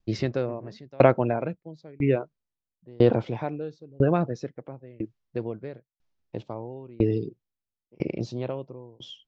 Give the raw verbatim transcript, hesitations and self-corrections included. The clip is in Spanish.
Y siento, me siento ahora con la responsabilidad de reflejarlo eso en los demás, de ser capaz de devolver el favor y de eh, enseñar a otros